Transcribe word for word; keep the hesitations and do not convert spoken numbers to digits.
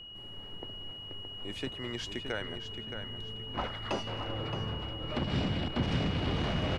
И всякими ништяками.